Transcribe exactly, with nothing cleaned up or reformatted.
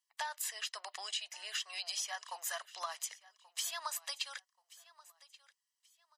Тацы, чтобы получить лишнюю десятку к зарплате. Всем осточерт...